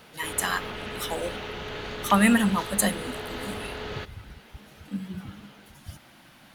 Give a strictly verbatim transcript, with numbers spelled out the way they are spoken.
นายจ้างเขาเขาไม่มาทำความเข้าใจมึงกับกูเลยอือฮึ